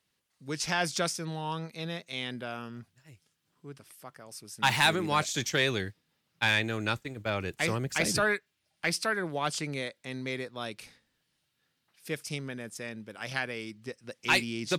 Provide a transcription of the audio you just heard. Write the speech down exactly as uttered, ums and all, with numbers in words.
which has Justin Long in it, and um, nice. Who the fuck else was in? I haven't watched that? the trailer. I know nothing about it, so I, I'm excited. I started, I started watching it and made it like fifteen minutes in, but I had a the A D H D I,